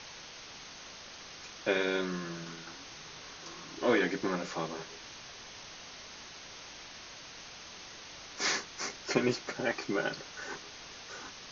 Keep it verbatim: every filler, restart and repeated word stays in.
Ähm. Oh ja, gib mir mal eine Farbe. Bin ich Pac-Man?